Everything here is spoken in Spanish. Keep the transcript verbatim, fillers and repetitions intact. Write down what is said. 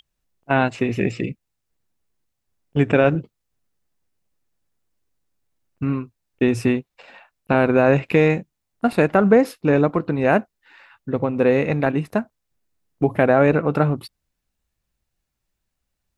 Ah, sí, sí, sí. Literal. Mm, sí, sí. La verdad es que, no sé, tal vez le dé la oportunidad, lo pondré en la lista, buscaré a ver otras opciones.